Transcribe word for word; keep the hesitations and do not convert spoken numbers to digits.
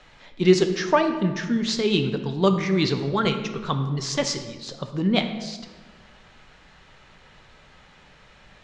It is a trite and true saying that the luxuries of one age become the necessities of the next.